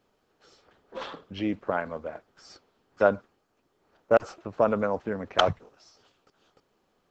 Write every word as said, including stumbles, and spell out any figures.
g prime of x. That, that's the fundamental theorem of calculus.